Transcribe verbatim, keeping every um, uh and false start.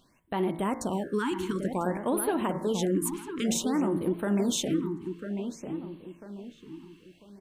Benedetta, like Hildegard, also had visions and channeled information.